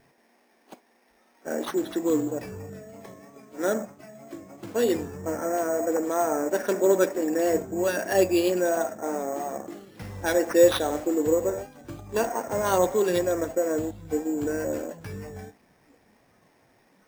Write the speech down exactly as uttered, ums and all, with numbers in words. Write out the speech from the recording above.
شوف تقول ده تمام. طيب انا بدل ما ادخل برودكت هناك واجي هنا اعمل سيرش على كل برودكت، لا انا على طول هنا مثلا في